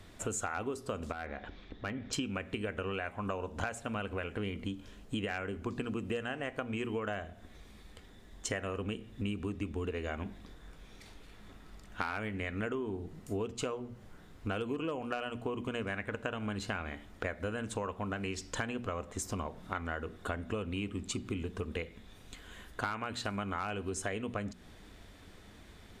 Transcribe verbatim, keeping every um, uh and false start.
అసలు సాగొస్తోంది బాగా. మంచి మట్టి గడ్డలు లేకుండా వృద్ధాశ్రమాలకు వెళ్ళటం ఏంటి? ఇది ఆవిడకి పుట్టిన బుద్ధేనా, లేక మీరు కూడా చెనవరమి నీ బుద్ధి బూడిదగాను? ఆవిడ ఎన్నడూ ఓర్చావు? నలుగురిలో ఉండాలని కోరుకునే వెనకడతరం మనిషి ఆమె. పెద్దదని చూడకుండా నీ ఇష్టానికి ప్రవర్తిస్తున్నావు అన్నాడు కంట్లో నీరు చిప్పిల్లుతుంటే. కామాక్షమ్మ నాలుగు సైను పంచి